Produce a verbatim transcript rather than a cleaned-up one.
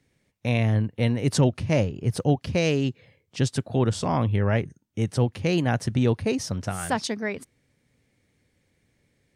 And and it's okay. It's okay, just to quote a song here, right? It's okay not to be okay sometimes. Such a great